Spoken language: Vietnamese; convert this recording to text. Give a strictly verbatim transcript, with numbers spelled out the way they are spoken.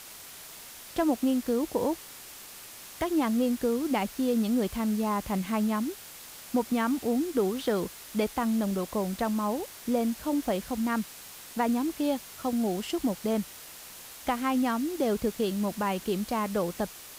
Trong một nghiên cứu của Úc, các nhà nghiên cứu đã chia những người tham gia thành hai nhóm. Một nhóm uống đủ rượu để tăng nồng độ cồn trong máu lên không phẩy không năm và nhóm kia không ngủ suốt một đêm. Cả hai nhóm đều thực hiện một bài kiểm tra độ tập